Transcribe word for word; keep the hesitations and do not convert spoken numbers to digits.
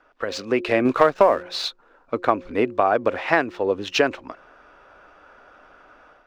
Presently came Cartharis, accompanied by but a handful of his gentlemen.